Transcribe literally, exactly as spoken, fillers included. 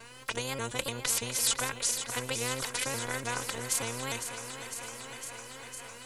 Me and other imps, scraps, and beyond, treasure about in the same way.